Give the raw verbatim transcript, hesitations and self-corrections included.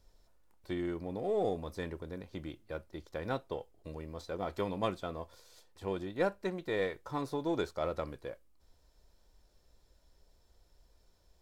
というものを、まあ、全力でね日々やっていきたいなと思いましたが、今日のまるちゃんの表示やってみて感想どうですか？改めて。